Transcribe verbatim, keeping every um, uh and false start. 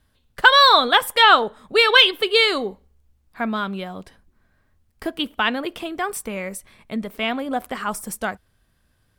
"Come on, let's go! We're waiting for you!" her mom yelled. Cookie finally came downstairs, and the family left the house to start.